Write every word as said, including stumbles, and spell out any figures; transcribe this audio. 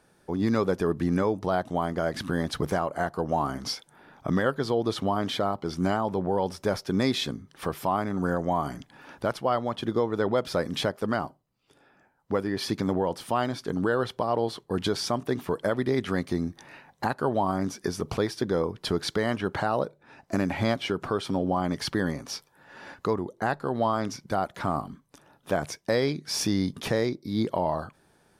Well, you know that there would be no Black Wine Guy experience without Acker Wines. America's oldest wine shop is now the world's destination for fine and rare wine. That's why I want you to go over to their website and check them out. Whether you're seeking the world's finest and rarest bottles or just something for everyday drinking, Acker Wines is the place to go to expand your palate and enhance your personal wine experience. Go to acker wines dot com. That's A C K E R